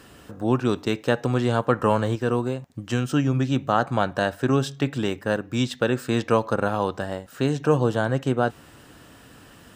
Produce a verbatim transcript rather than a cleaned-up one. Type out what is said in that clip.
बोल रही होती है, क्या तुम मुझे यहाँ पर ड्रॉ नहीं करोगे? जुनसू यूमी की बात मानता है, फिर वो स्टिक लेकर बीच पर एक फेस ड्रॉ कर रहा होता है। फेस ड्रॉ हो जाने के बाद